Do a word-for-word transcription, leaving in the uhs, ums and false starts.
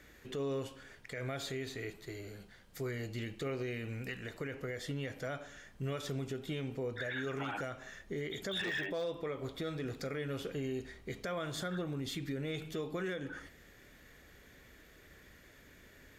Todos, que además es, este, fue director de, de la Escuela Spagazzini hasta no hace mucho tiempo, Darío Rica, eh, están preocupados por la cuestión de los terrenos. Eh, ¿Está avanzando el municipio en esto? ¿Cuál era el...?